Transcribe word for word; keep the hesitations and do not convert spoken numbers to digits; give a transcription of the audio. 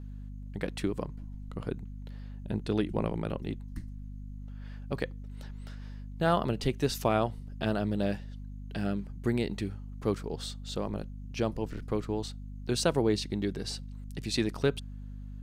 I got two of them. Go ahead and delete one of them I don't need. Okay. Now I'm going to take this file and I'm going to um, bring it into Pro Tools. So I'm going to jump over to Pro Tools. There's several ways you can do this. If you see the clips,